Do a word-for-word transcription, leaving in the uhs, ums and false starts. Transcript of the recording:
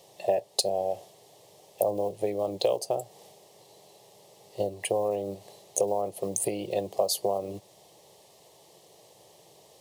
at uh, L zero V one delta, and drawing the line from V n plus one